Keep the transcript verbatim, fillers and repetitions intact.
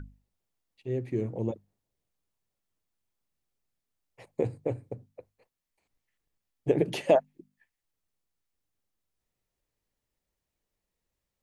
Şey yapıyor olay. Demek ki